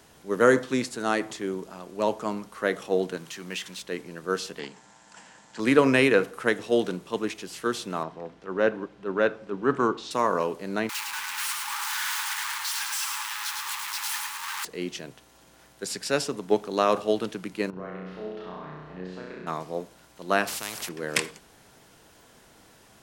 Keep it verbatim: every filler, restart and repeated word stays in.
We're very pleased tonight to uh, welcome Craig Holden to Michigan State University. Toledo native Craig Holden published his first novel, The Red, the Red, The River Sorrow, in nineteen agent. The success of the book allowed Holden to begin writing full-time in his second novel, The Last Sanctuary,